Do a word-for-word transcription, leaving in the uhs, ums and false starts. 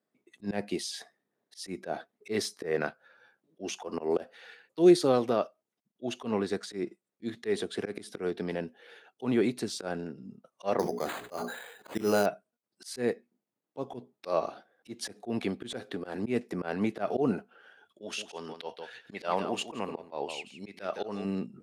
näkisi sitä esteenä uskonnolle. Toisaalta uskonnolliseksi yhteisöksi rekisteröityminen on jo itsessään arvokasta, sillä se pakottaa itse kunkin pysähtymään miettimään, mitä on uskonto, mitä on uskonnonvapaus, mitä on